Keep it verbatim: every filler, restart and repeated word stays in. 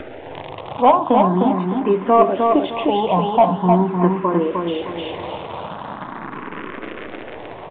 When they reached, they saw a huge tree and had beneath the foliage.